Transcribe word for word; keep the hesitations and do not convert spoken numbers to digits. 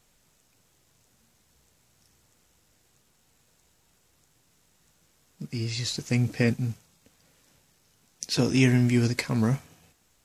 The easiest thing painting sort of here in view of the camera.